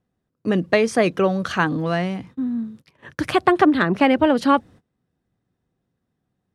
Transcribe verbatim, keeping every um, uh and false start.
เหมือนไปใส่กรงขังไว้ก็แค่ตั้งคำถามแค่นี้เพราะเราชอบ